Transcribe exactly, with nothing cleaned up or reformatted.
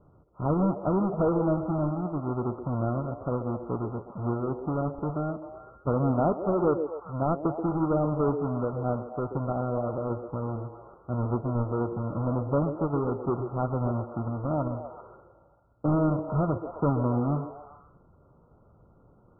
I wouldn't, I wouldn't tell you nineteen ninety the year that it came out. I'd probably sort of a year or two after that. But I mean, I played it, not the C D-ROM version that had certain dialogue I was playing, an original version, and then eventually I did have it on the C D-ROM. And I was so amazed